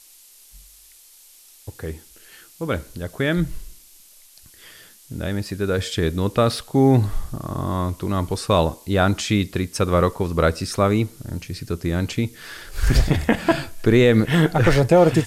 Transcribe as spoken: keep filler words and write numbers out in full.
OK. Dobre, ďakujem. Dajme si teda ešte jednu otázku. A tu nám poslal Janči, tridsaťdva rokov z Bratislavy. Neviem, či si to ty, Janči. Príjem... Akože teoreticky